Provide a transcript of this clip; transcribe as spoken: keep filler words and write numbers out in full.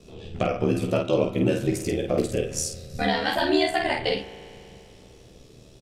para poder disfrutar todo lo que Netflix tiene para ustedes. Bueno, además a mí esta característica